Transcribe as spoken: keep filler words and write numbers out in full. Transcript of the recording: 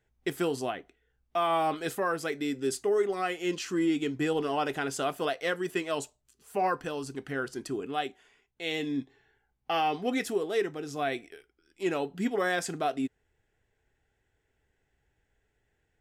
It feels like. Um, as far as like the, the storyline, intrigue, and build and all that kind of stuff, I feel like everything else far pales in comparison to it. Like, and um, we'll get to it later, but it's like, you know, people are asking about these